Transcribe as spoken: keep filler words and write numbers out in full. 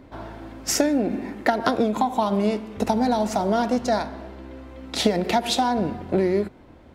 ซึ่งการอ้างอิงข้อความนี้จะทำให้เราสามารถที่จะเขียนแคปชั่นหรือ